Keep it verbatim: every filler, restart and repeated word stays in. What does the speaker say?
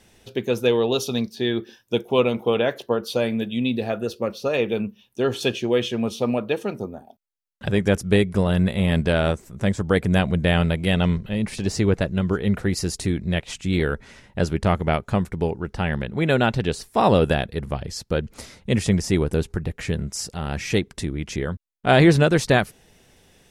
because they were listening to the quote unquote experts saying that you need to have this much saved, and their situation was somewhat different than that. I think that's big, Glenn, and uh, thanks for breaking that one down. Again, I'm interested to see what that number increases to next year as we talk about comfortable retirement. We know not to just follow that advice, but interesting to see what those predictions uh, shape to each year. Uh, here's another stat.